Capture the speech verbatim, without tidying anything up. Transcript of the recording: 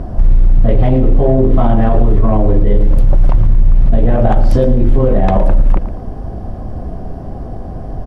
They came to pull to find out what was wrong with it. They got about seventy foot out.